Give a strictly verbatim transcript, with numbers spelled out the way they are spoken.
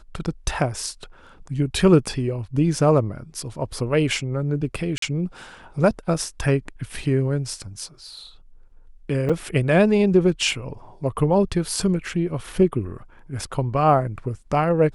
to the test the utility of these elements of observation and indication, let us take a few instances. If in any individual locomotive symmetry of figure is combined with direct